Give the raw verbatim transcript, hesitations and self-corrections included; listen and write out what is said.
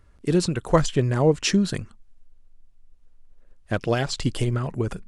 It isn't a question now of choosing." At last he came out with it.